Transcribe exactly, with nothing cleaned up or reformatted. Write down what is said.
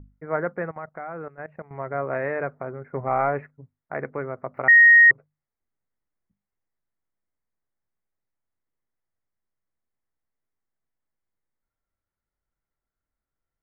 E vale a pena uma casa, né? Chama uma galera, faz um churrasco, aí depois vai pra praia.